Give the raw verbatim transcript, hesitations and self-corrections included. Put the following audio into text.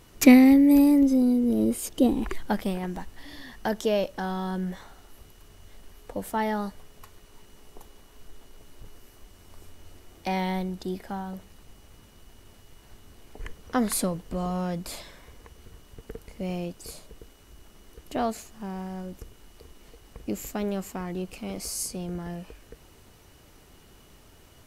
Diamonds in the sky. Okay, I'm back. Okay, um, profile and decog. I'm so bored. Great. Draw file. You find your file. You can't see my.